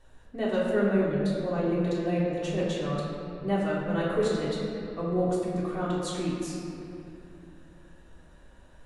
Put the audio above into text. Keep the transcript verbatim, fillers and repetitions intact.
Never for a moment while I lingered alone in the churchyard, never when I quitted it and walked through the crowded streets.